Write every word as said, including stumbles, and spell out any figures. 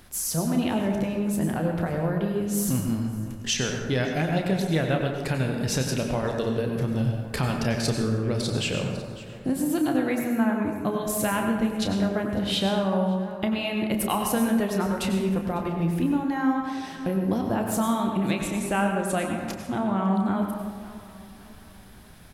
so many other things and other priorities. Mm-hmm. Sure. Yeah. And I guess, yeah, that would kind of sets it apart a little bit from the context of the rest of the show. This is another reason that I'm a little sad that they gender rent the show. I mean, it's awesome that there's an opportunity for Bobby to be female now, but I love that song, and it makes me sad that it's like, oh well, I'll